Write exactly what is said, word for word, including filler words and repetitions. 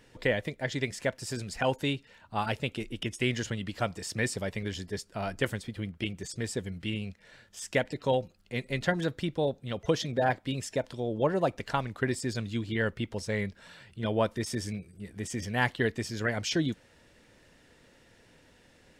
Okay, I think actually think skepticism is healthy. Uh, I think it, it gets dangerous when you become dismissive. I think there's a dis, uh, difference between being dismissive and being skeptical. In, in terms of people, you know, pushing back, being skeptical, what are like the common criticisms you hear? People saying, you know what, this isn't this isn't accurate. This is right. I'm sure you.